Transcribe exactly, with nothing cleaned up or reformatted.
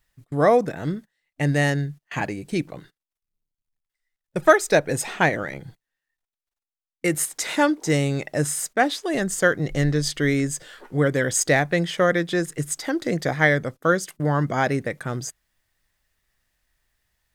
grow them, and then how do you keep them? The first step is hiring. It's tempting, especially in certain industries where there are staffing shortages, it's tempting to hire the first warm body that comes